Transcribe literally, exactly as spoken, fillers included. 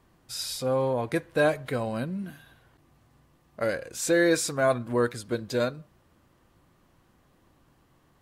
So I'll get that going. Alright, serious amount of work has been done.